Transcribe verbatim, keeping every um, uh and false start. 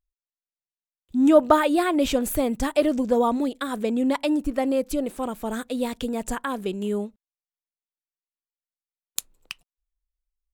Nyumba ya Nation Center iri thutha wa Moi Avenue na enyitithanitio ni barabara ya Kenyatta Avenue.